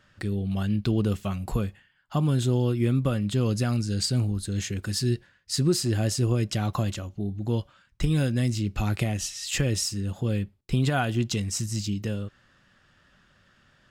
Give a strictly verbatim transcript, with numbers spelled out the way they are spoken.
给我蛮多的反馈。他们说原本就有这样子的生活哲学，可是时不时还是会加快脚步。不过听了那集 podcast 确实会停下来去检视自己的